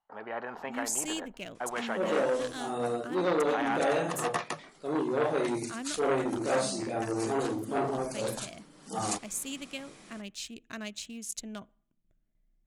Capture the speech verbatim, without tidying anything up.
Maybe I didn't think you I needed it. Guilt. I wish I did. 呃，那個我點解咧？咁如果係所謂唔夠時間，就可能分開佢。I see the guilt and I choose and I choose to not